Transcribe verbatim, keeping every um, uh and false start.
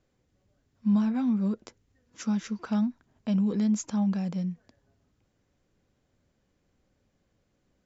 Marang Road Choa Chu Kang and Woodlands Town Garden